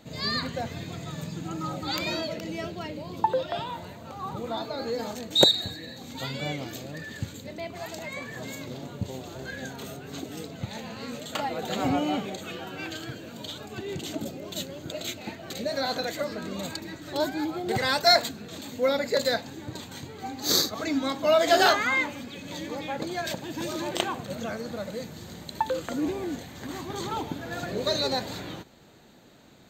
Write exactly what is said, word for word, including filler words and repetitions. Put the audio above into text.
Ini gerak terkam begini. Oh, ini gerak ter. Pulang ke saja. Apa ni? Mau pulang ke saja? Gerak ni, gerak ni. Bukan lada.